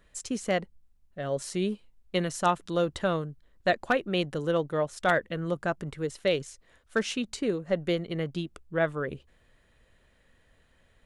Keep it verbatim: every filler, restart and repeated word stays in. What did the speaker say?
he said. "Elsie?" in a soft, low tone that quite made the little girl start and look up into his face, for she, too, had been in a deep reverie.